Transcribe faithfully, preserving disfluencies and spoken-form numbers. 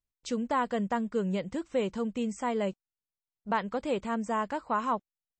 Chúng ta cần tăng cường nhận thức về thông tin sai lệch. Bạn có thể tham gia các khóa học,